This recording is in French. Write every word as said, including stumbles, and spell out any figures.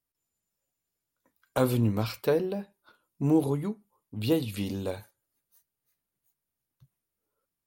Avenue Martel, Mourioux-Vieilleville